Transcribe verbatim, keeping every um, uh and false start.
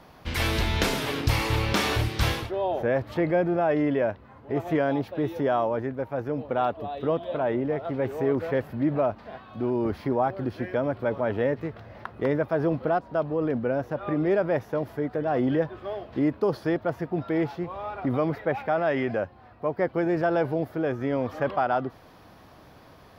Certo, chegando na ilha, esse ano em especial, a gente vai fazer um prato pronto para a ilha, que vai ser o chefe Biba do Chihuahua do Chicama, que vai com a gente. E a gente vai fazer um prato da boa lembrança, a primeira versão feita na ilha, e torcer para ser com peixe que vamos pescar na ida. Qualquer coisa já levou um filezinho separado.